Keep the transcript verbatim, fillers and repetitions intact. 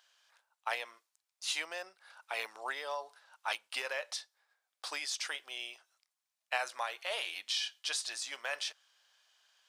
I am human. I am real. I get it. Please treat me as my age, just as you mentioned.